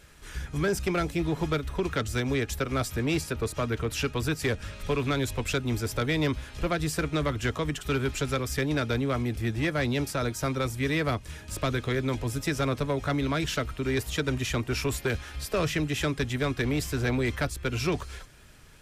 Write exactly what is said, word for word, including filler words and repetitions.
W męskim rankingu Hubert Hurkacz zajmuje czternaste miejsce, to spadek o trzy pozycje w porównaniu z poprzednim zestawieniem. Prowadzi Serb Nowak Dżokowicz, który wyprzedza Rosjanina Daniła Miedwiediewa i Niemca Aleksandra Zwieriewa. Spadek o jedną pozycję zanotował Kamil Majszak, który jest siedemdziesiąty szósty. sto osiemdziesiąte dziewiąte miejsce zajmuje Kacper Żuk.